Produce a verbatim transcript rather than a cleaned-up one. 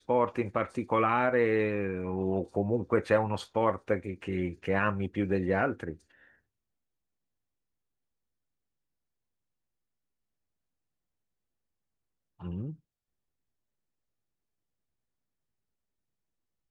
sport in particolare o comunque c'è uno sport che, che- che ami più degli altri? Mm?